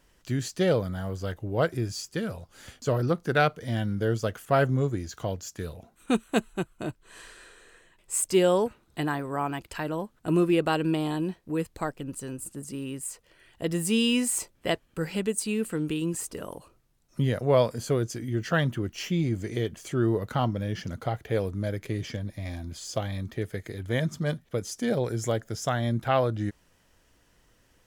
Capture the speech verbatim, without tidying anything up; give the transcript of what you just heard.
do Still. And I was like, what is Still? So I looked it up, and there's like five movies called Still. Still, an ironic title, a movie about a man with Parkinson's disease, a disease that prohibits you from being still. Yeah, well, so it's you're trying to achieve it through a combination, a cocktail of medication and scientific advancement, but still is like the Scientology.